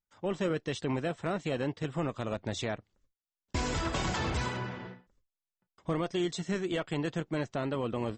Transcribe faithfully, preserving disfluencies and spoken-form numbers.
Ol sebäpleşdigimizde Fransiýadan telefon arkaly gatnaşýar. Hormatly ilçi, siz ýakynda Türkmenistanda boldyňyz.